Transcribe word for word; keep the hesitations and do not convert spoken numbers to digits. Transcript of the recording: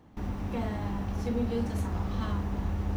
แกชีวิตเรื่องจะสารภาพ